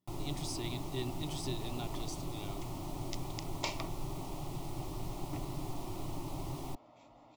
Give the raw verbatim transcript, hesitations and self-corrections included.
interesting and interested in not just, you know,